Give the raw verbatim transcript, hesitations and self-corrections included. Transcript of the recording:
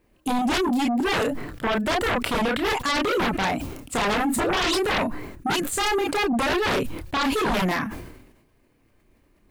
ᱤᱧᱨᱮᱱ ᱜᱤᱫᱽᱨᱟᱹ ᱯᱚᱨᱫᱟ ᱫᱚ ᱠᱷᱮᱞᱳᱰ ᱨᱮ ᱟᱹᱰᱤ ᱱᱟᱯᱟᱭ᱾ ᱪᱟᱞᱟᱣᱮᱱ ᱥᱮᱨᱢᱟ ᱩᱱᱤ ᱫᱚ ᱢᱤᱫᱥᱟᱭ ᱢᱤᱴᱟᱨ ᱫᱟᱹᱲ ᱨᱮᱭ ᱯᱟᱹᱦᱤᱞ ᱞᱮᱱᱟ᱾